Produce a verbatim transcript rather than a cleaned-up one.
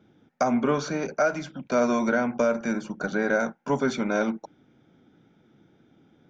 Ambrose ha disputado gran parte de su carrera profesional